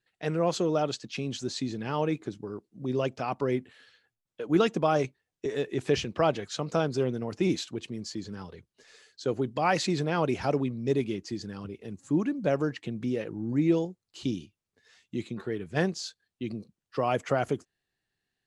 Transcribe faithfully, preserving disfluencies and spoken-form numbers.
And it also allowed us to change the seasonality because we're, we like to operate, we like to buy efficient projects. Sometimes they're in the Northeast, which means seasonality. So if we buy seasonality, how do we mitigate seasonality? And food and beverage can be a real key. You can create events, you can drive traffic